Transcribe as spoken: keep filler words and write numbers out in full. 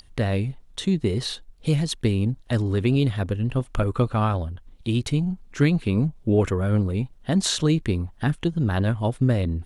Day to this, he has been a living inhabitant of Pocock Island, eating, drinking water only, and sleeping after the manner of men.